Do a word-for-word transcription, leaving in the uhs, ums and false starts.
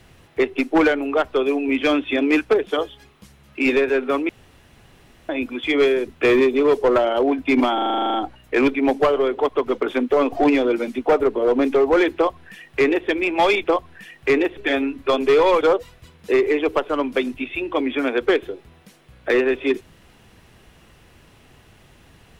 estipulan un gasto de un millón cien mil pesos, y desde el dos mil, inclusive te digo por la última, el último cuadro de costo que presentó en junio del veinticuatro por el aumento del boleto, en ese mismo hito, en ese en donde oro, eh, ellos pasaron veinticinco millones de pesos. Es decir,